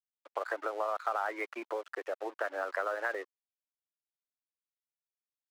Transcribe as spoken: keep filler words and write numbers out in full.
Por ejemplo, en Guadalajara hay equipos que se apuntan en Alcalá de Henares